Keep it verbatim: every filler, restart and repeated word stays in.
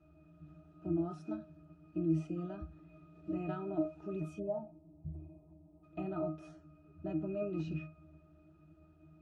ponosna in vesela, da je ravno policija ena od najpomembnejših